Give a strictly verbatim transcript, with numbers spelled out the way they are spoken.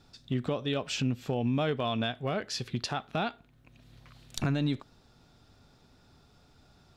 you've got the option for mobile networks if you tap that, and then you've